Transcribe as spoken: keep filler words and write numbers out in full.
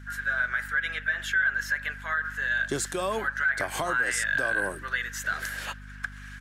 The, my threading adventure, and the second part, uh, just go to harvest dot org. Uh, related stuff.